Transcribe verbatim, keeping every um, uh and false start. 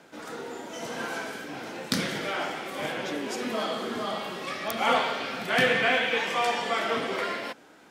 David, David, get the ball back up quick.